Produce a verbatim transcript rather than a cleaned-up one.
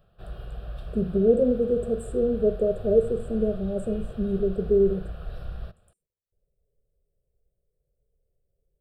Die Bodenvegetation wird dort häufig von der Rasenschmiele gebildet.